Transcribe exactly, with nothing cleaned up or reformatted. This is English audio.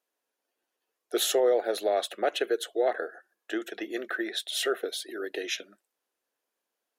The soil has lost much of its water due to the increased surface irrigation.